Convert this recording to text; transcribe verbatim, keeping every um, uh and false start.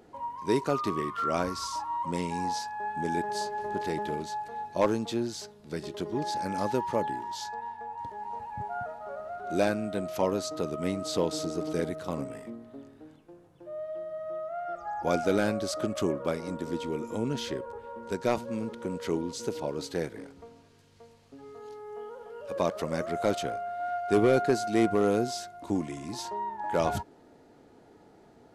They cultivate rice, maize, millets, potatoes, oranges, vegetables and other produce. Land and forest are the main sources of their economy. While the land is controlled by individual ownership, the government controls the forest area. Apart from agriculture, they work as laborers, coolies, craft